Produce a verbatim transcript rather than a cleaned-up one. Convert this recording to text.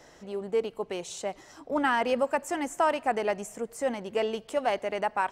di Ulderico Pesce, una rievocazione storica della distruzione di Gallicchio Vetere da parte